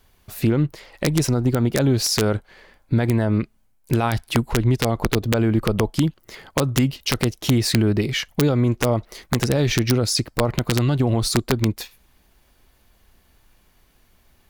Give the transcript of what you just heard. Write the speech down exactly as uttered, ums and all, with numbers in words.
a film, egészen addig, amíg először meg nem látjuk, hogy mit alkotott belőlük a doki, addig csak egy készülődés. Olyan, mint, a, mint az első Jurassic Parknak az a nagyon hosszú, több mint